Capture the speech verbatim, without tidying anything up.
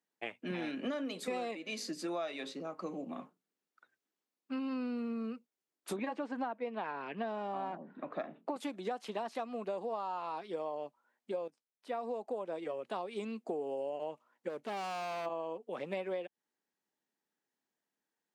哎，嗯，那你除了比利时之外，有其他客户吗？嗯，主要就是那边啦。那、oh, OK， 过去比较其他项目的话，有有交货过的，有到英国，有到委内瑞拉。